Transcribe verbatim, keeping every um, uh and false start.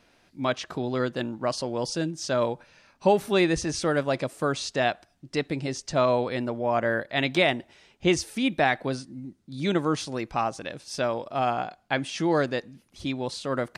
much cooler than Russell Wilson. So hopefully this is sort of like a first step, dipping his toe in the water. And again, his feedback was universally positive. So uh, I'm sure that he will sort of